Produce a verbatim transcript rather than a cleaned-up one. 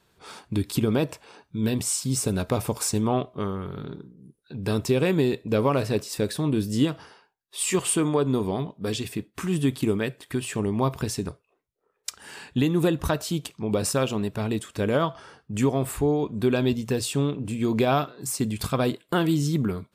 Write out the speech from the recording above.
de kilomètres, même si ça n'a pas forcément euh, d'intérêt, mais d'avoir la satisfaction de se dire sur ce mois de novembre, bah, j'ai fait plus de kilomètres que sur le mois précédent. Les nouvelles pratiques, bon bah ça j'en ai parlé tout à l'heure, du renfo, de la méditation, du yoga, c'est du travail invisible